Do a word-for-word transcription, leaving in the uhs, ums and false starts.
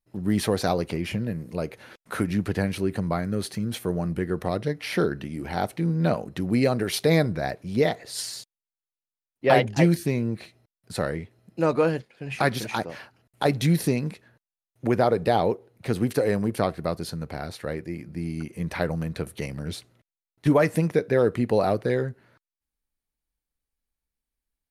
resource allocation and like, could you potentially combine those teams for one bigger project? Sure. Do you have to? No. Do we understand that? Yes. Yeah, I, I do I, think. Sorry. No, go ahead. Finish. I just I, I do think, without a doubt, because we've and we've talked about this in the past, right? The the entitlement of gamers. Do I think that there are people out there